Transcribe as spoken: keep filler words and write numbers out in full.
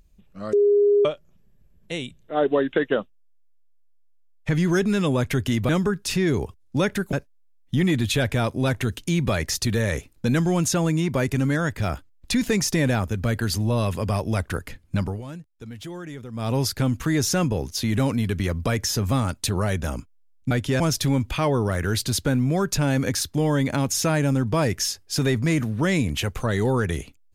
All right. Uh, eight. All right, well, you take care. Have you ridden an electric e-bike? Number two, electric. You need to check out Electric E-Bikes today, the number one selling e-bike in America. Two things stand out that bikers love about Electric. Number one, the majority of their models come pre-assembled, so you don't need to be a bike savant to ride them. Nike wants to empower riders to spend more time exploring outside on their bikes, so they've made range a priority.